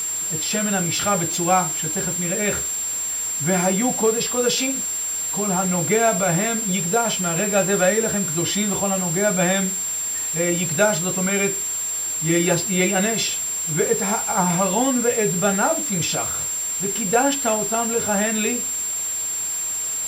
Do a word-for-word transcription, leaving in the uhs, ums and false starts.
את שמן המשחה בצורה שתכף נראה איך. והיו קודש קודשים, כל הנוגע בהם יקדש, מהרגע הזה ואילך הם קדושים, וכל הנוגע בהם יקדש, זאת אומרת ייענש. ואת האהרון ואת בניו תמשך, וקידשת אותם לכהן לי.